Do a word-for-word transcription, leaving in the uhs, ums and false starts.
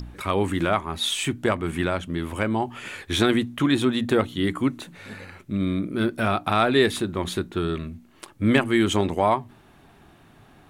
Trahaut-Villars, un superbe village, mais vraiment, j'invite tous les auditeurs qui écoutent à, à aller dans cet euh, merveilleux endroit